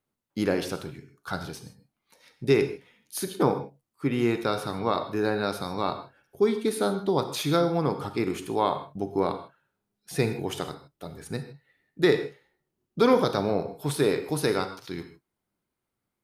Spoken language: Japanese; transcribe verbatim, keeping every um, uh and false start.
依頼したという感じですね。で、次のクリエイターさんは、デザイナーさんは、小池さんとは違うものを描ける人は、僕は選考したかったんですね。で、どの方も個性、個性があったという